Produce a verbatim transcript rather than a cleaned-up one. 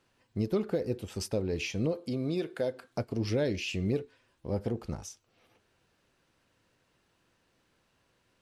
не только эту составляющую, но и мир как окружающий мир вокруг нас.